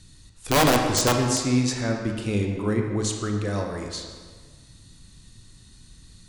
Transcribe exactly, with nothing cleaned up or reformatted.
Throughout the seven seas have became great whispering galleries.